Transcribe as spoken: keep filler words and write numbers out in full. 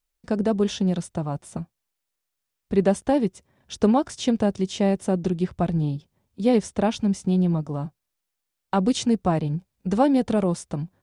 Когда больше не расставаться? Предоставить, что Макс чем-то отличается от других парней, я и в страшном сне не могла. Обычный парень, два метра ростом,